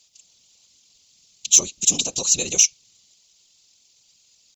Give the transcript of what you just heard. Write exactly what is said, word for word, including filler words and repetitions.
Джой, почему ты так плохо себя ведешь?